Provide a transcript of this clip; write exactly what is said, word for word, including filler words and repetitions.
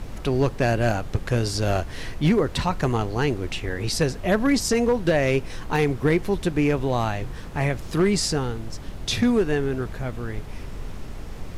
to look that up because uh, you are talking my language here. He says, every single day I am grateful to be alive. I have three sons, two of them in recovery.